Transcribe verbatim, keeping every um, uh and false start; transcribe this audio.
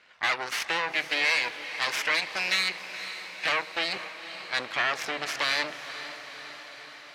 I will still give thee aid. I'll strengthen thee, help thee, and cause thee to stand.